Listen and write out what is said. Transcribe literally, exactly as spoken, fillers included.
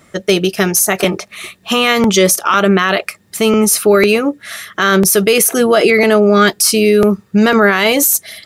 that they become second hand, just automatic things for you. Um, so basically what you're going to want to memorize